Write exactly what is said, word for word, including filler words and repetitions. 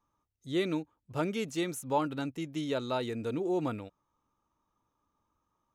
ಏನು ಭಂಗಿ James bond ನಂತಿದ್ದೀಯಲ್ಲಾ ಎಂದನು ಓಮನು.